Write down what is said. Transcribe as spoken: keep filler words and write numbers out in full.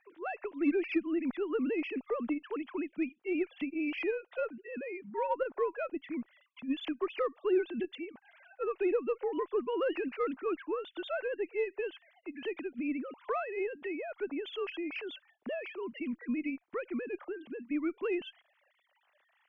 lack of leadership leading to elimination from the twenty twenty-three A F C Asia in a brawl that broke out between two superstar players in the team. The fate of the former football legend turned coach was decided at the A F C's executive meeting on Friday, the day after the association's national team committee recommended Klinsmann be replaced.